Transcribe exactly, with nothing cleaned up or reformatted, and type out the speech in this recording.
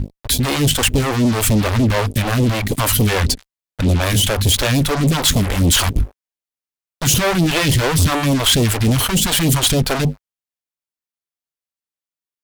De eerste speelronde van de handbal N L League afgewerkt en daarmee start de strijd om het landskampioenschap. De Strolingen Regio gaan maandag zeventien augustus weer van start tellen.